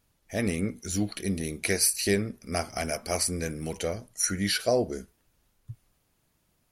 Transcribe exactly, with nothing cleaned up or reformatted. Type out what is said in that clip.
Henning sucht in den Kästchen nach einer passenden Mutter für die Schraube.